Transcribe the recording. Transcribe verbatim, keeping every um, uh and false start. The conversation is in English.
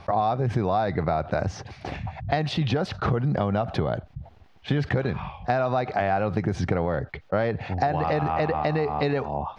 obviously lying about this. And she just couldn't own up to it. She just couldn't. And I'm like, I, I don't think this is going to work. Right. And, wow. and, and, and, it, and it,